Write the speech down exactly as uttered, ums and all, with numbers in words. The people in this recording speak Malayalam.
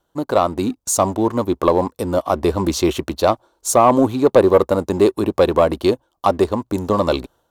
ക്രാന്തി, സമ്പൂർണ്ണ വിപ്ലവം എന്ന് അദ്ദേഹം വിശേഷിപ്പിച്ച സാമൂഹിക പരിവർത്തനത്തിന്റെ ഒരു പരിപാടിക്ക് അദ്ദേഹം പിന്തുണ നൽകി.